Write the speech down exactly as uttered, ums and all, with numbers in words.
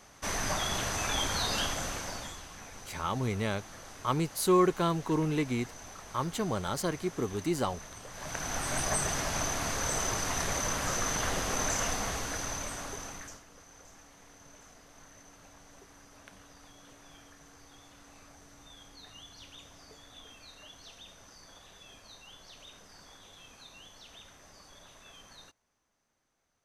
ह्या म्हयन्याक आमी चड काम करून लेगीत आमच्या मनासारकी प्रगती जावंक